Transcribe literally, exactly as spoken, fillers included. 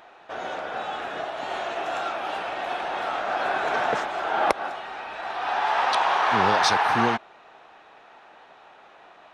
Oh, that's a cool.